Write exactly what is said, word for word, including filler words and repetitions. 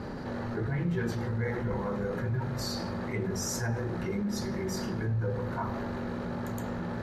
The Rangers prevailed over the Canucks in a seven-game series to win the cup.